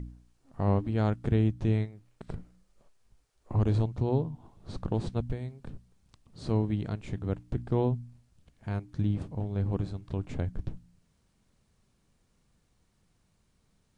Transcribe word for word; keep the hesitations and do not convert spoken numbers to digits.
Uh, we are creating horizontal scroll snapping, so we uncheck vertical and leave only horizontal checked.